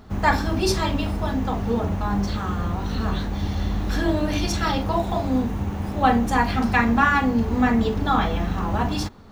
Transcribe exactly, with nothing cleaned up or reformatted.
แต่คือพี่ชัยไม่ควรตกหล่นตอนเช้าค่ะคือพี่ชัยก็คงควรจะทำการบ้านมานิดหน่อยอะค่ะว่าพี่